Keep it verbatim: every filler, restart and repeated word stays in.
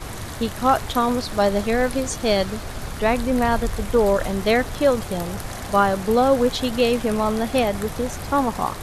He caught Thomas by the hair of his head, dragged him out at the door, and there killed him by a blow which he gave him on the head with his tomahawk.